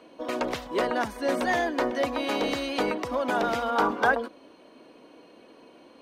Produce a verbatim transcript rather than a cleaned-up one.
یه لحظه زندگی کنم.